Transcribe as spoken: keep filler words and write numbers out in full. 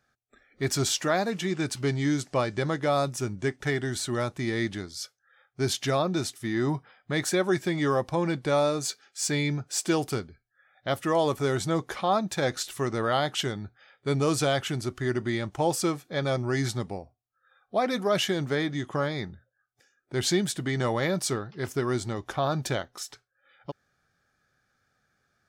It's a strategy that's been used by demagogues and dictators throughout the ages. This jaundiced view makes everything your opponent does seem stilted. After all, if there's no context for their action, then those actions appear to be impulsive and unreasonable. Why did Russia invade Ukraine? There seems to be no answer if there is no context.